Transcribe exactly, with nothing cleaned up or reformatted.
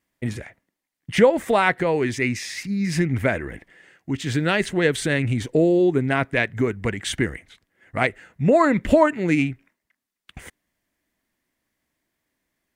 is that Joe Flacco is a seasoned veteran, which is a nice way of saying he's old and not that good, but experienced, right? More importantly,